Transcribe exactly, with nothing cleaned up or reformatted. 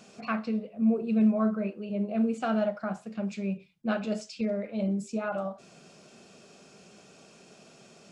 impacted more, even more greatly. And, and we saw that across the country, not just here in Seattle.